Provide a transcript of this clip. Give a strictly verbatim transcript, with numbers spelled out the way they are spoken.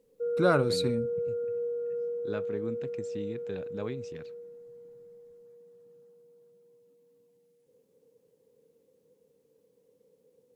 Claro, Bueno, sí. la pregunta que sigue te la, la voy a iniciar.